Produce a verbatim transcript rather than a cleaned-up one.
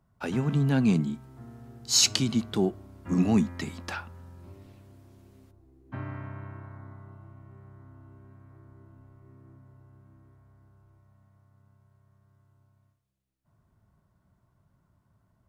頼り投げにしきりと動いていた。